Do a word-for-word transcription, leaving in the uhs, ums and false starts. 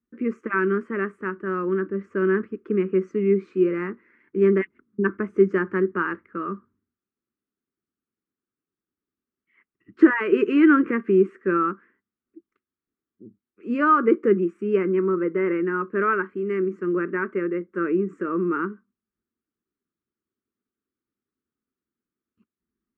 Più strano sarà stata una persona che che mi ha chiesto di uscire e di andare a una passeggiata al parco. Cioè, i io non capisco. Io ho detto di sì, andiamo a vedere, no, però alla fine mi son guardata e ho detto: "Insomma".